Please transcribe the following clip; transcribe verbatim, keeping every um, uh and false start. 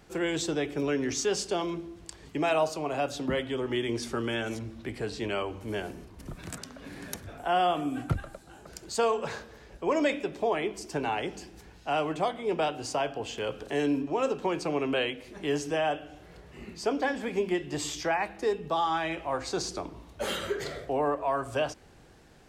through so they can learn your system. You might also want to have some regular meetings for men because, you know, men. Um, so I want to make the point tonight. Uh, we're talking about discipleship. And one of the points I want to make is that sometimes we can get distracted by our system or our vessel.